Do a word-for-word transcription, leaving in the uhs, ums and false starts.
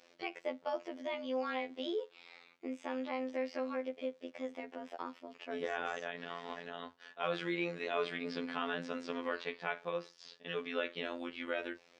pick the both of them you want to be, and sometimes they're so hard to pick because they're both awful choices. Yeah, I, I know, I know. I was reading the, I was reading some comments on some of our TikTok posts, and it would be like, you know, would you rather